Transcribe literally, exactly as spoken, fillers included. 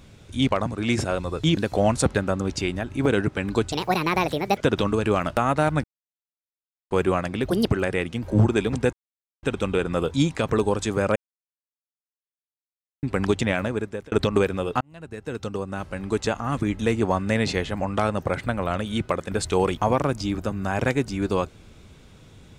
ഈ പടം റിലീസ് ആകുന്നത്. ഈ കോൺസെപ്റ്റ് എന്താണെന്ന് വെച്ച് കഴിഞ്ഞാൽ ഇവരൊരു പെൺകൊച്ചിനെ ഒരു അനാഥാലയത്തിൽ നിന്ന് ദത്തെടുത്തോണ്ട് വരുവാണ്. സാധാരണ വരുവാണെങ്കിൽ കുഞ്ഞു പിള്ളേരായിരിക്കും കൂടുതലും ദത്തെടുത്തോണ്ട് വരുന്നത്. ഈ കപ്പിൾ കുറച്ച് വേറെ പെൺകൊച്ചിനെയാണ് ഇവർ ദത്തെടുത്തോണ്ട് വരുന്നത്. അങ്ങനെ ദത്തെടുത്തോണ്ട് വന്ന ആ പെൺകൊച്ച് ആ വീട്ടിലേക്ക് വന്നതിന് ശേഷം ഉണ്ടാകുന്ന പ്രശ്നങ്ങളാണ് ഈ പടത്തിന്റെ സ്റ്റോറി. അവരുടെ ജീവിതം നരക ജീവിതമാക്കി